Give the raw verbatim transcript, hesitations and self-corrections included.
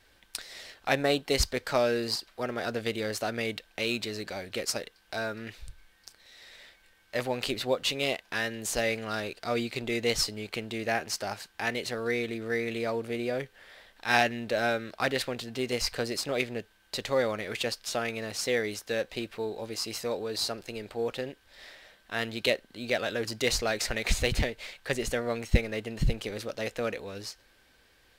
I made this because one of my other videos that I made ages ago gets like um everyone keeps watching it and saying like, oh, you can do this and you can do that and stuff, and it's a really really old video, and um, I just wanted to do this because it's not even a tutorial on it, it was just something in a series that people obviously thought was something important, and you get you get like loads of dislikes on it because they don't because it's the wrong thing and they didn't think it was what they thought it was.